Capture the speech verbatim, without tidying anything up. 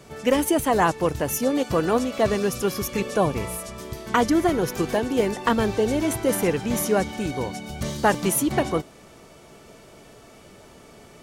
gracias a la aportación económica de nuestros suscriptores. Ayúdanos tú también a mantener este servicio activo. Participa con